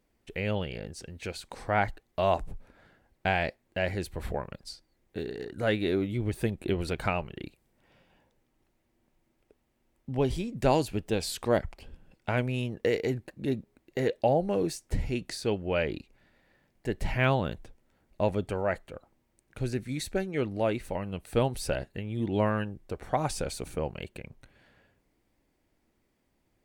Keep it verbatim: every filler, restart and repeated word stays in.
Aliens and just crack up at at his performance. Like, it, you would think it was a comedy. What he does with this script, I mean, it it it, it almost takes away the talent of a director. Because if you spend your life on the film set and you learn the process of filmmaking,